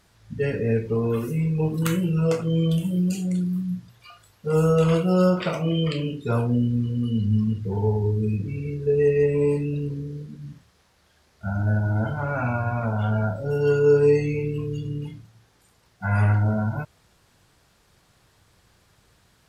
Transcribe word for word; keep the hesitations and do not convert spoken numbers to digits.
để tôi một nước ở trong chồng tôi đi lên. À, à ơi à